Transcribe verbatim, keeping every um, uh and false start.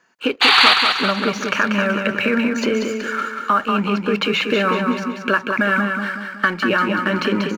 Hitchcock's longest cameo appearances are in his British films Blackmail and Young and Independent.